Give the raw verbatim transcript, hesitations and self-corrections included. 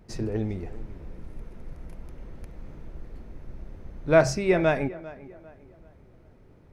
العلمية، لا سيما إن